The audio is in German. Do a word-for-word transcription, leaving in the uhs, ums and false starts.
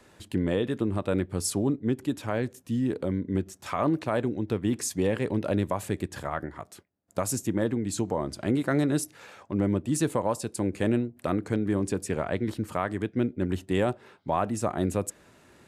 gemeldet und hat eine Person mitgeteilt, die ähm, mit Tarnkleidung unterwegs wäre und eine Waffe getragen hat. Das ist die Meldung, die so bei uns eingegangen ist. Und wenn wir diese Voraussetzungen kennen, dann können wir uns jetzt Ihrer eigentlichen Frage widmen, nämlich der, war dieser Einsatz